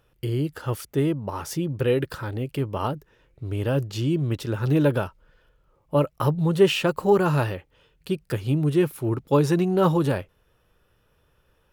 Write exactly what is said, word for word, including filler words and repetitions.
एक हफ्ते बासी ब्रेड खाने के बाद मेरा जी मिचलाने लगा और अब मुझे शक हो रहा है कि कहीं मुझे फ़ूड पॉइज़निंग न हो जाए।